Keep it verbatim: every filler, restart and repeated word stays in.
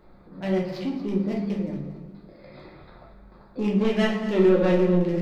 à la suite d'une incidente. Il dévaste le royaume de